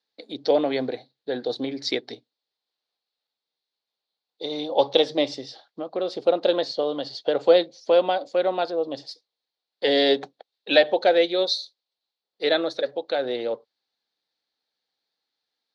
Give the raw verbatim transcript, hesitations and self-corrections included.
y todo noviembre del dos mil siete. Eh, o tres meses, no me acuerdo si fueron tres meses o dos meses, pero fue, fue más, fueron más de dos meses. Eh, la época de ellos era nuestra época de